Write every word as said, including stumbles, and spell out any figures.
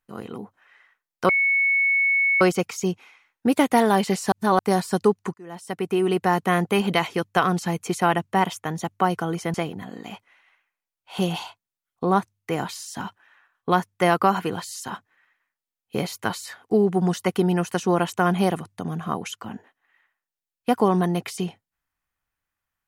Toiseksi, mitä tällaisessa salateassa tuppukylässä piti ylipäätään tehdä, jotta ansaitsi saada pärstänsä paikallisen seinälle? He, latteassa, lattea kahvilassa. Jestas, uupumus teki minusta suorastaan hervottoman hauskan. Ja kolmanneksi,